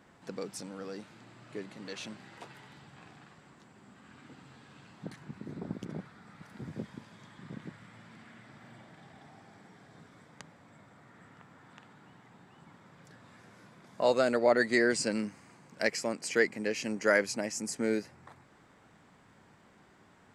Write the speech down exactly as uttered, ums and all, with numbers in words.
The boat's in really good condition. All the underwater gear's in excellent straight condition, drives nice and smooth.